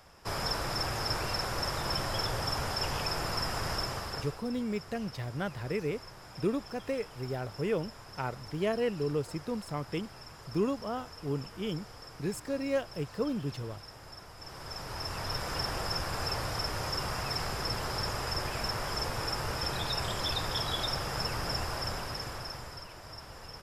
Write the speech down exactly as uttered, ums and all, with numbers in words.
ᱡᱚᱠᱷᱚᱱ ᱤᱧ ᱢᱤᱫᱴᱟᱝ ᱡᱷᱟᱨᱱᱟ ᱫᱷᱟᱨᱮ ᱨᱮ ᱫᱩᱲᱩᱵ ᱠᱟᱛᱮ ᱨᱮᱭᱟᱲ ᱦᱚᱭᱚᱝ ᱟᱨ ᱫᱮᱭᱟᱨᱮ ᱞᱚᱞᱚ ᱥᱤᱛᱩᱝ ᱥᱟᱶᱛᱮᱧ ᱫᱩᱲᱩᱵᱼᱟ ᱩᱱ ᱤᱧ ᱨᱟᱹᱥᱠᱟᱹ ᱨᱮᱭᱟᱜ ᱟᱹᱭᱠᱟᱹᱣᱤᱧ ᱵᱩᱡᱷᱟᱹᱣᱟ ᱾